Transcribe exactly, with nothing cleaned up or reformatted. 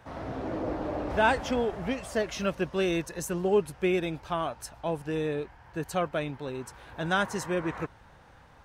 The actual root section of the blade is the load-bearing part of the, the turbine blade, and that is where we